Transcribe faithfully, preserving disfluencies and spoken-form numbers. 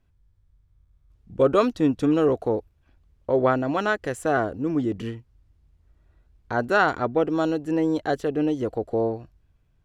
Bɔdɔm tuntum no rokɔ. Ɔwɔ anammɔn akɛse a no mu yɛ dur. Adze a abɔdoma no dze n'enyi akyerɛ do no yɛ kɔkɔɔ.